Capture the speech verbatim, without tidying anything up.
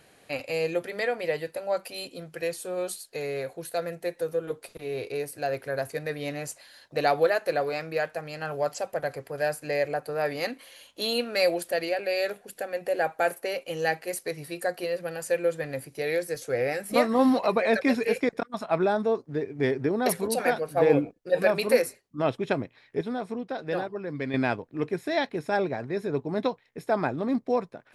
Eh, eh, lo primero, mira, yo tengo aquí impresos eh, justamente todo lo que es la declaración de bienes de la abuela. Te la voy a enviar también al WhatsApp para que puedas leerla toda bien. Y me gustaría leer justamente la parte en la que especifica quiénes van a ser los beneficiarios de su No, herencia. no, mo- a ver, es que, es que Concretamente, estamos hablando de, de- de una escúchame, fruta por del, favor, ¿me una fruta, permites? no, escúchame, es una fruta del No. árbol envenenado. Lo que sea que salga de ese documento está mal, no me importa.